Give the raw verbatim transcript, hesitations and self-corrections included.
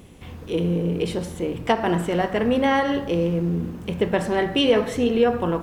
Eh, ellos se escapan hacia la terminal, eh, este personal pide auxilio, por lo